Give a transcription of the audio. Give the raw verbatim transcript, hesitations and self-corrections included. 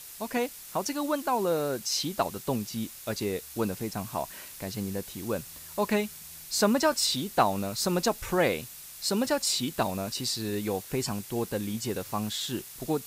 OK， 好，这个问到了祈祷的动机，而且问得非常好，感谢您的提问。OK， 什么叫祈祷呢？什么叫 pray？ 什么叫祈祷呢？其实有非常多的理解的方式，不过